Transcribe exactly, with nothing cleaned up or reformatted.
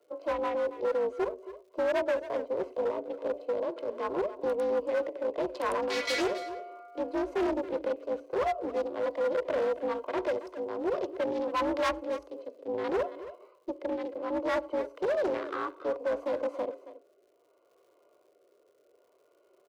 Channel ఈరోజు కీర dosa juice ఎలా ప్రిపేర్ చేయాలో చూద్దాము. ఇది హెల్త్కి అయితే చాలా మంచిది. ఈ జ్యూస్ అనేది ప్రిపేర్ చేస్తూ దీనివల్ల కలిగే ప్రయోజనాలు కూడా తెలుసుకుందాము. ఇక్కడ నేను వన్ గ్లాస్ జ్యూస్కి చెప్తున్నాను. ఇక్కడ మనకి one glass జ్యూస్కి half plate dosa అయితే సరిపోతుంది.